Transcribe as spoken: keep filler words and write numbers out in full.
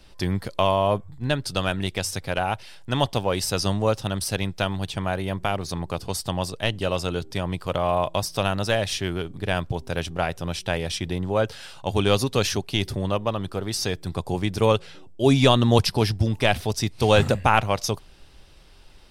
A, nem tudom, emlékeztek-e rá, nem a tavalyi szezon volt, hanem szerintem, hogyha már ilyen párhuzamokat hoztam, az egyel azelőtti, amikor a, az talán az első Graham Potteres Brightonos teljes idény volt, ahol ő az utolsó két hónapban, amikor visszajöttünk a Covidról, olyan mocskos bunkerfocit tolt a párharcok